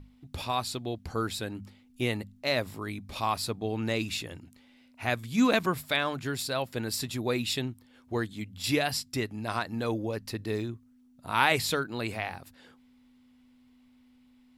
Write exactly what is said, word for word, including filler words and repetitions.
possible person in every possible nation. Have you ever found yourself in a situation where you just did not know what to do? I certainly have.